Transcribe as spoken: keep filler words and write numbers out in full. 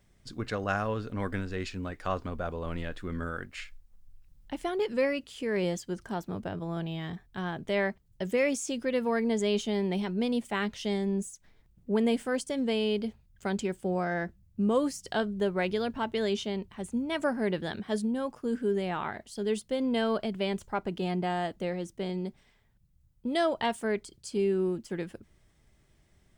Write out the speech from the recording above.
which allows an organization like Cosmo Babylonia to emerge? I found it very curious with Cosmo Babylonia. Uh, they're a very secretive organization. They have many factions. When they first invade Frontier four, most of the regular population has never heard of them, has no clue who they are. So there's been no advanced propaganda. There has been no effort to sort of